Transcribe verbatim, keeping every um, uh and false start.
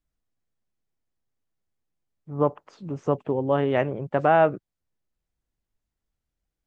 بالظبط بالظبط والله، يعني انت بقى.